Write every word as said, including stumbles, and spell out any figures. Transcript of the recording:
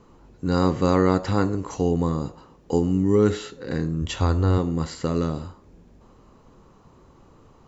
Navratan Korma Omurice and Chana Masala